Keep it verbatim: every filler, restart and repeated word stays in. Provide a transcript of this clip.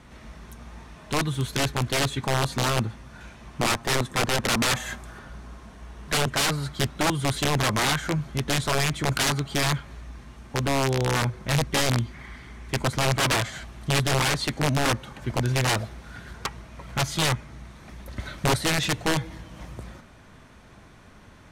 Todos os três ponteiros ficam oscilando, batendo os ponteiros para baixo. Tem casos que todos oscilam para baixo e tem somente um caso que é o do R P M, fica oscilando para baixo. E os demais ficam mortos, ficam desligados. Assim, ó, você já checou